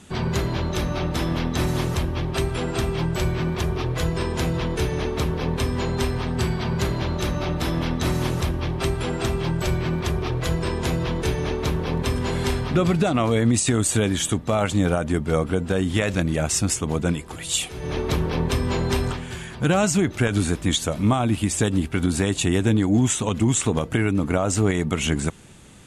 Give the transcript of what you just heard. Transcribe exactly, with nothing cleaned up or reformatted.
Dobar dan, ovo je emisija U središtu pažnje Radio Beograda jedan, ja sam Slobodan Nikolić. Razvoj preduzetništva, malih i srednjih preduzeća jedan je us, od uslova prirodnog razvoja i bržeg zapošljavanja.